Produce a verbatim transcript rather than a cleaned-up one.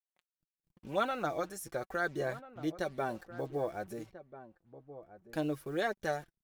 Mwana na ɔde sikakorabea data bank bobo ade. Kanoforiata